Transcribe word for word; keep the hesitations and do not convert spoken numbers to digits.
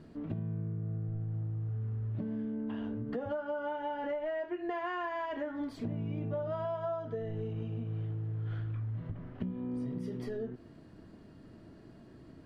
I got every night, I don't sleep all day since you took